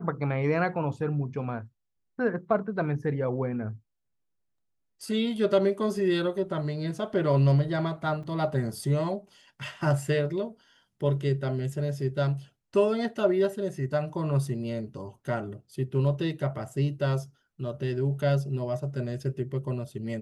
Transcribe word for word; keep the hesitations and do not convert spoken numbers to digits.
para que me ayuden a conocer mucho más. Esa parte también sería buena. Sí, yo también considero que también esa, pero no me llama tanto la atención hacerlo, porque también se necesitan, todo en esta vida se necesitan conocimientos, Carlos. Si tú no te capacitas, no te educas, no vas a tener ese tipo de conocimiento.